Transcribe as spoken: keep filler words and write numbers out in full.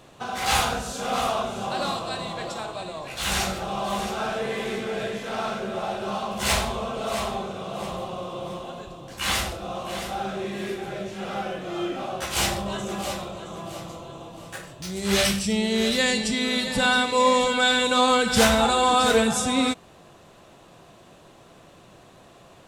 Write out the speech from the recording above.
یکی یکی تموم ناکرا رسید